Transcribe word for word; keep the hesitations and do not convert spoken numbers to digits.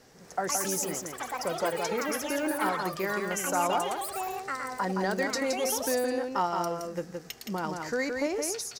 our seasoning. So I've got a tablespoon of the garam masala, another tablespoon of the, the mild curry paste,